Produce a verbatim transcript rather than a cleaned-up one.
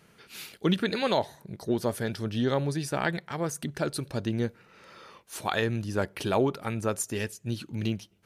Und ich bin immer noch ein großer Fan von Jira, muss ich sagen, aber es gibt halt so ein paar Dinge, vor allem dieser Cloud-Ansatz, der jetzt nicht unbedingt